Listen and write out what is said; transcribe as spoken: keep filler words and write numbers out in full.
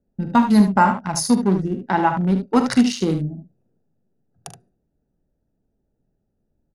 ne parviennent pas à s'opposer à l'armée autrichienne.